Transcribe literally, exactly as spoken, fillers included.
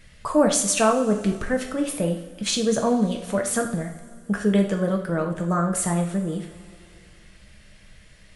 Of course, Estralla would be perfectly safe if she was only at Fort Sumter, concluded the little girl with a long sigh of relief.